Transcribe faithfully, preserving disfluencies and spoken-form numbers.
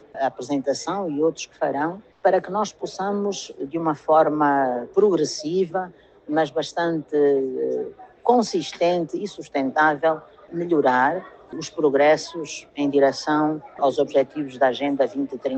a apresentação e outros que farão, para que nós possamos, de uma forma progressiva, mas bastante consistente e sustentável, melhorar os progressos em direção aos objetivos da Agenda vinte trinta.